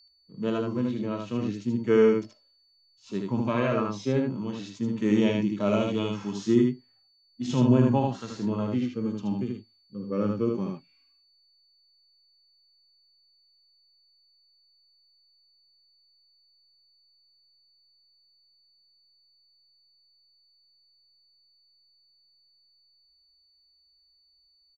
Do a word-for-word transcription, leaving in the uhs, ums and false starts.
Mais la nouvelle génération, j'estime que c'est comparé à l'ancienne. Moi, j'estime qu'il y a un décalage, il y a un fossé. Ils sont moins bons, ça c'est mon avis, je peux me tromper. Donc voilà un peu quoi.